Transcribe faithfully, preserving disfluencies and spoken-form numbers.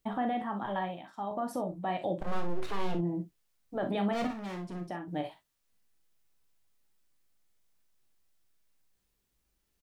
ไม่ค่อยได้ทำอะไรอ่ะเขาก็ส่งไปอบรมแทนแบบยังไม่ได้ทำงานจริงจังเลย